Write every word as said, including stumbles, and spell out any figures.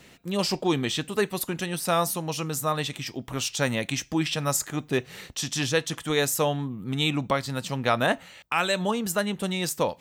nie oszukujmy się, tutaj po skończeniu seansu możemy znaleźć jakieś uproszczenia, jakieś pójścia na skróty, czy, czy rzeczy, które są mniej lub bardziej naciągane, ale moim zdaniem to nie jest to.